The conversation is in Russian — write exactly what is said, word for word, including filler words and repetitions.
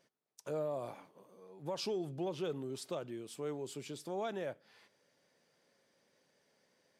э, вошел в блаженную стадию своего существования.